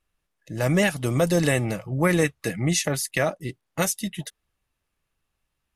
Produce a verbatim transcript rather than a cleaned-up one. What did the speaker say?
La mère de Madeleine Ouellette-Michalska est institutrice.